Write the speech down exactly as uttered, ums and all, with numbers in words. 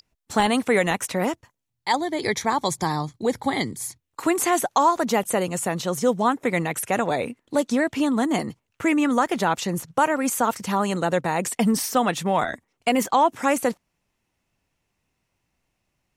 Planning for your next trip? Elevate your travel style with Quince. Quince has all the jet-setting essentials you'll want for your next getaway, like European linen, premium luggage options, buttery soft Italian leather bags, and so much more. And is all priced at